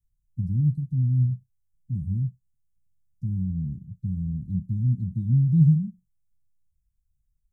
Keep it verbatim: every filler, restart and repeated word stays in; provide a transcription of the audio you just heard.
que tienen que tomar viaje pero, pero en plan, en plan indígena.